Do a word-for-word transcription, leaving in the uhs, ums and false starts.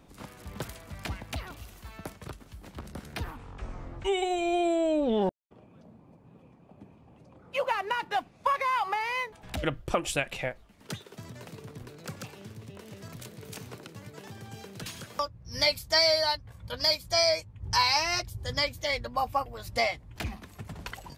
Ooh! You got knocked the fuck out, man! I'm gonna punch that cat. Next day, the next day, I asked, the next day, the motherfucker was dead.